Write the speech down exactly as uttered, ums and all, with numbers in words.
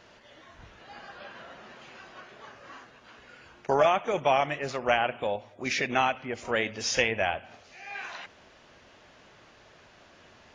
Barack Obama is a radical. We should not be afraid to say that.